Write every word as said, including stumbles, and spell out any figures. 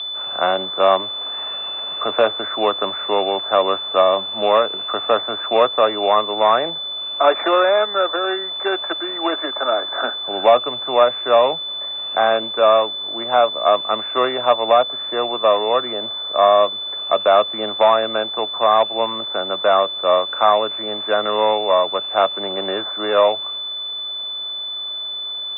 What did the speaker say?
And um, Professor Schwartz, I'm sure, will tell us uh, more. Professor Schwartz, are you on the line? I sure am. Uh, very good to be with you tonight. Well, welcome to our show. And uh, we have, um, I'm sure you have a lot to share with our audience uh, about the environmental problems and about uh, ecology in general, uh, what's happening in Israel.